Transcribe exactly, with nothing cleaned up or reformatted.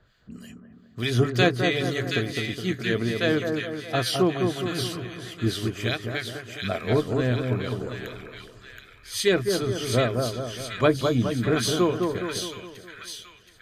В результате некоторые стихи приобретают особый смысл и звучат как народная полиглотика. Сердце сжалось, богиня, красотка.